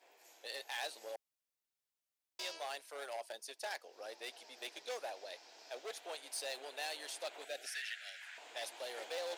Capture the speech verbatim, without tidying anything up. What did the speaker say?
as well in line for an offensive tackle, right? They could be, they could go that way. At which point you'd say, well, now you're stuck with that decision of best player available.